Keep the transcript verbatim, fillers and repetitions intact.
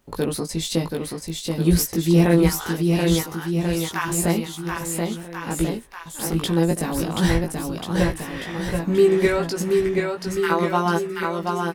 ktorú som si ešte, ktorú som si ešte just vierňa, vierňa, vierňa, ase, ase, aby som čo najviac zaujala, čo najviac zaujala. Mean Girl, just Mean Girl, just Mean Girl, halovala, halovala.